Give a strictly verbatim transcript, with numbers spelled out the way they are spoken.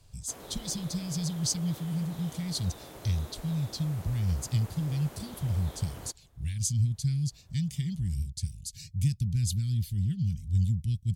Choice Hotels has over seventy-four hundred locations and twenty-two brands, including Comfort Hotels, Radisson Hotels, and Cambria Hotels. Get the best value for your money when you book with